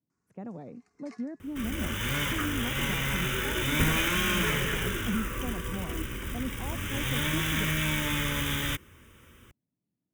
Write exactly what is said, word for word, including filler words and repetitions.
Getaway, like European women, and so much more. And it's all